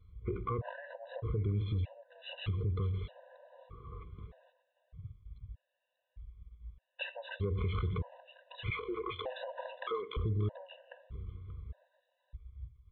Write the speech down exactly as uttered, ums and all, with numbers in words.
et pas prendre des décisions de contact. Je n'approcherai pas. Je trouve que je dois faire un trouble.